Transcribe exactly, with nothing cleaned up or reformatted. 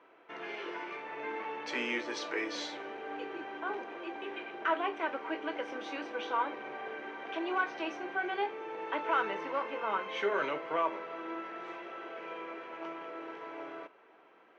to use this space. Oh, I'd like to have a quick look at some shoes for Sean. Can you watch Jason for a minute? I promise, it won't be long. Sure, no problem.